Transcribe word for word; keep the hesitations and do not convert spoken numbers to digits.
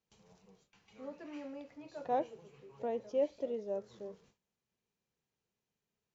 как пройти авторизацию